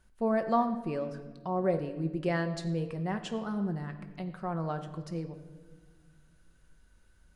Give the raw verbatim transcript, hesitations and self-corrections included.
For at Longfield, already we began to make a natural almanac and chronological table.